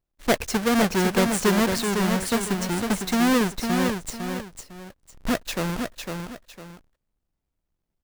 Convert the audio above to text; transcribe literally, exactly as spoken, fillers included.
Effective remedy against inexorable necessity is to yield to it. Petrol, petrol, petrol.